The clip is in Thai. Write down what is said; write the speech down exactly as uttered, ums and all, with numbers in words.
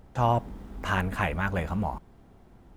ชอบทานไข่มากเลยครับหมอ